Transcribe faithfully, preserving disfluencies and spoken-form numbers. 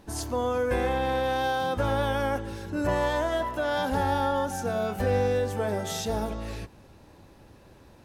It's forever. Let the house of Israel shout.